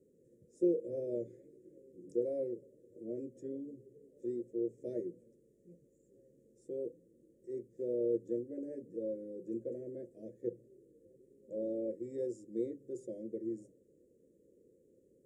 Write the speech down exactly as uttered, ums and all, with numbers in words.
So uh, there are one, two, three, four, five. So एक gentleman है जिनका नाम है आखिर. Uh, he has made the song, but he's